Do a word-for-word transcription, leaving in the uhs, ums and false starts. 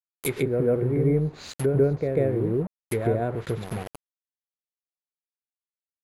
If your dreams don't scare you, they are too small.